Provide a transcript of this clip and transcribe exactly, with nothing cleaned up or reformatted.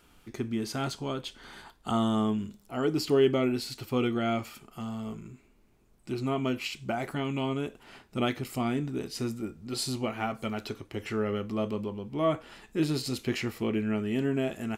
It could be a Sasquatch. Um, I read the story about it. It's just a photograph. Um, there's not much background on it that I could find that says that this is what happened. I took a picture of it, blah, blah, blah, blah, blah. It's just this picture floating around the internet, and